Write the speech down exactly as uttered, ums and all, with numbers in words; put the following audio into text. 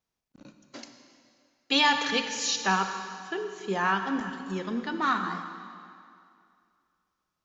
Beatrix starb fünf Jahre nach ihrem Gemahl.